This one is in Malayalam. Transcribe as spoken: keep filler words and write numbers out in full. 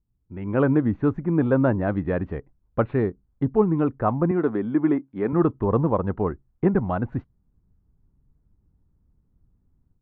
നിങ്ങൾ എന്നെ വിശ്വസിക്കുന്നില്ലെന്നാ ഞാൻ വിചാരിച്ചേ. പക്ഷേ ഇപ്പോൾ നിങ്ങൾ കമ്പനിയുടെ വെല്ലുവിളി എന്നോട് തുറന്നു പറഞ്ഞപ്പോൾ എന്റെ മനസ്സ്